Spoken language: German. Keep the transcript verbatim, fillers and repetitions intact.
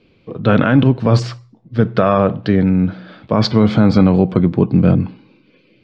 Dein Eindruck, was wird da den Basketballfans in Europa geboten werden?